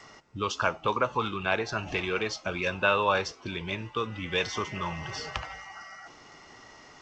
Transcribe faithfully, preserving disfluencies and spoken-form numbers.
Los cartógrafos lunares anteriores habían dado a este elemento diversos nombres.